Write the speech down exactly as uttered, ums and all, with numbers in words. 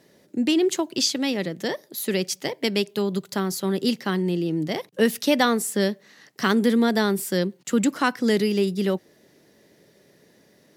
Benim çok işime yaradı süreçte, bebek doğduktan sonra ilk anneliğimde. Öfke dansı, kandırma dansı, çocuk hakları ile ilgili